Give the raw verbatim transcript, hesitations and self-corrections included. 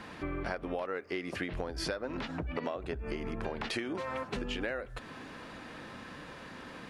I have the water at eighty-three point seven, the mug at eighty point two, the generic